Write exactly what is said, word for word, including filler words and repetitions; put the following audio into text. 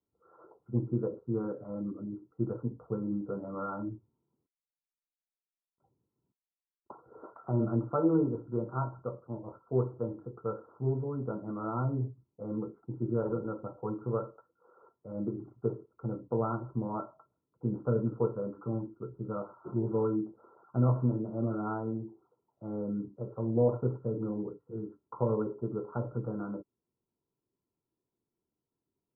You can see that here um, on these two different planes on M R I. Um, and finally, this would be an aqueductal or fourth ventricular flow void on M R I, um, which you can see here. I don't know if my pointer works, um, but it's this kind of black mark between the third and fourth ventricles, which is a flow void. And often in the M R I, um, it's a loss of signal which is correlated with hyperdynamic